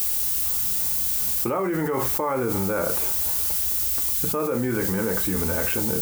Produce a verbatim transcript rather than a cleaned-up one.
But I would even go farther than that. It's not that music mimics human action, it